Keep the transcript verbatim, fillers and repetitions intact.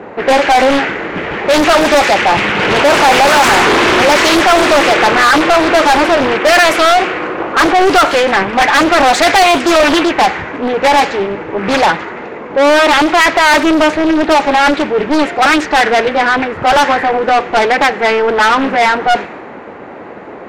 Metre काढून तेंका उदक येता, मीटर काढलेलो आहा म्हणल्यार तेंका उदक येता, मागीर आमकां उदक हांगासर मीटर आसोन आमकां उदक येयना, बट आमकां रोशेता एक ही दितात मिटराची बिलां. तर आमकां आतां आजून बसून उदक ना, आमची भुरगीं इस्कॉलांक स्टार्ट जालेलीं आहा, इस्कॉलाक वचोंक उदक टॉयलेटाक जाय, न्हावंक जाय, आमकां